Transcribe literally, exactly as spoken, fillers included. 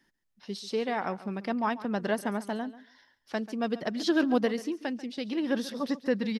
في الشارع أو في مكان معين في مدرسة مثلًا، فأنتِ ما بتقابليش غير مدرسين، فأنتِ مش هييجي لِك غير شغل التدريس